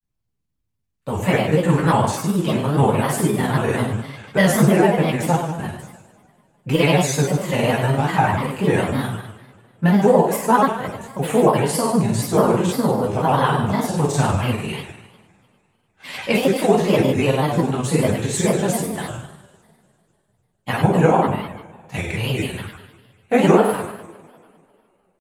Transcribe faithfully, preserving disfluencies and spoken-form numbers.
De fäder tonnastigen på några sidan av ön, den som nu är längs vattnet. Gräset och träden var härligt gröna, men vågskvalpet och fågelsången stördes något av alla andra som fått samma idé. Efter två tredjedelar tog de sig över till södra sidan. Jag mår bra med, tänker Helena. Jag gör det.